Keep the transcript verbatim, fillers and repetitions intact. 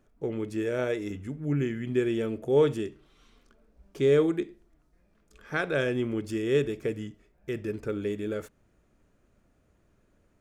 omo jeya e juɓɓule windere yankoje kewɗe haɗani mo jeyede kadi e dental leyɗe laf